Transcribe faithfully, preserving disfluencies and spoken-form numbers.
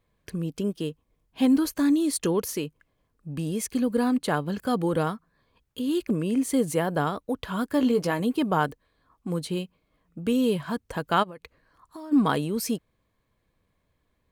meeting के हिंदुस्तानी store से बीस किलोग्राम चावल का बोरा एक मील से ज़्यादा उठा कर ले जाने के बाद मुझे बेहद थकावट और मायूसी